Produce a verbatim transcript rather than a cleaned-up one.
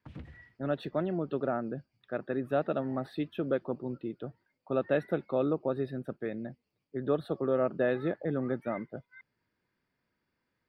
È una cicogna molto grande, caratterizzata da un massiccio becco appuntito, con la testa e il collo quasi senza penne, il dorso color ardesia e lunghe zampe.